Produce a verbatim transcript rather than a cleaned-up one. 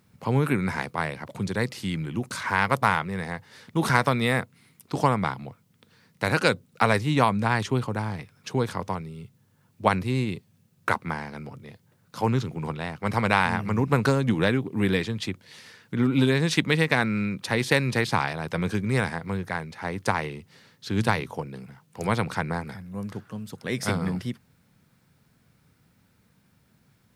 พอเมื่อวิกฤตมันหายไปครับคุณจะได้ทีมหรือลูกค้าก็ตามเนี่ยนะฮะลูกค้าตอนนี้ทุกคนลำบากหมดแต่ถ้าเกิดอะไรที่ยอมได้ช่วยเขาได้ช่วยเขาตอนนี้วันที่กลับมากันหมดเนี่ยเขานึกถึงคุณคนแรกมันธรรมดาฮะมนุษย์มันก็อยู่ได้ด้วย relationship relationship ไม่ใช่การใช้เส้นใช้สายอะไรแต่มันคือนี่แหละฮะมันคือการใช้ใจซื้อใจอีกคนหนึ่งนะผมว่าสำคัญมากนะร่วมทุกข์ร่วมสุขและอีกสิ่งหนึ่งที่